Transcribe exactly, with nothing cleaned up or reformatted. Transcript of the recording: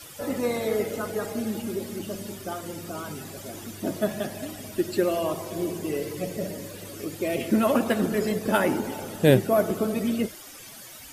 Che ci abbia quindici diciassette anni, venti anni, se ce l'ho scritte. Ok, una volta mi presentai, eh. ricordi, con dei biglietti.